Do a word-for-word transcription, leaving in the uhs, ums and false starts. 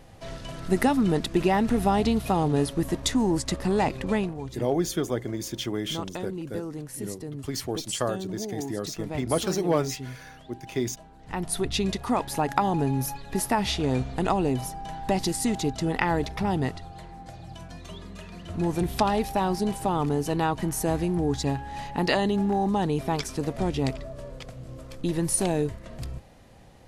The government began providing farmers with the tools to collect rainwater. It always feels like in these situations that, that building systems, you know, the police force in charge, in this case the R C M P, much as it was erosion. with the case. And switching to crops like almonds, pistachio and olives, better suited to an arid climate. More than five thousand farmers are now conserving water and earning more money thanks to the project. Even so,